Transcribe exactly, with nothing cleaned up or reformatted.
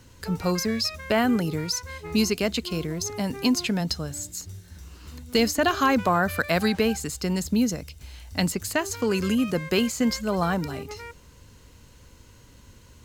composers, band leaders, music educators, and instrumentalists. They have set a high bar for every bassist in this music and successfully lead the bass into the limelight.